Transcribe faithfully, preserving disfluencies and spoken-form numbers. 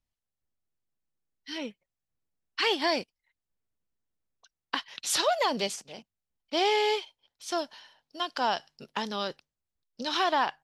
はい。はいはい。あ、そうなんですね。ええ、そう、なんか、あの、野原、